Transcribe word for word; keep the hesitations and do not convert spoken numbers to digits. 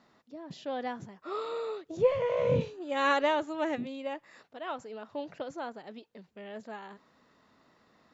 Yeah, sure. Then I was like, oh, yay! Yeah, then I was super happy. Then, but then I was in my home clothes, so I was like a bit embarrassed lah.